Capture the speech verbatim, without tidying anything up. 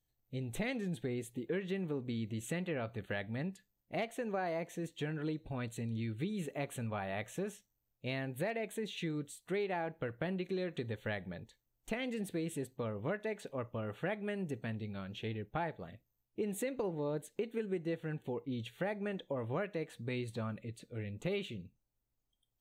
In tangent space, the origin will be the center of the fragment. X and Y axis generally points in U V's X and Y axis, and Z axis shoots straight out perpendicular to the fragment. Tangent space is per vertex or per fragment depending on shader pipeline. In simple words, it will be different for each fragment or vertex based on its orientation.